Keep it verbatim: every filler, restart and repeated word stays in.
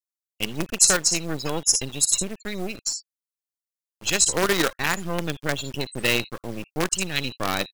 and you could start seeing results in just two to three weeks. Just order your at-home impression kit today for only fourteen ninety-five